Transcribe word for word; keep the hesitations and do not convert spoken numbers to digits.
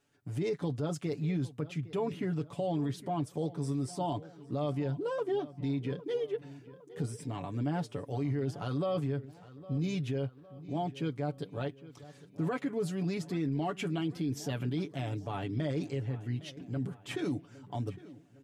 Vehicle does get used, but you don't hear the call and response vocals in the song. Love ya, love ya, need ya, need ya, because it's not on the master. All you hear is I love ya, need ya, want ya, got it, right? The record was released in March of nineteen seventy, and by May it had reached number two on the